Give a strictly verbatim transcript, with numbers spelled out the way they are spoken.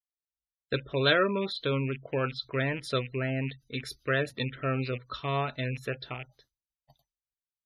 The Palermo stone records grants of land expressed in terms of ka and setat.